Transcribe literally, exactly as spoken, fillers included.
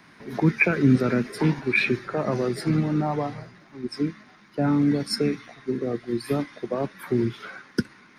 guca inzaratsi gushika abazimu n abanzi cyangwa se kuraguza ku bapfuye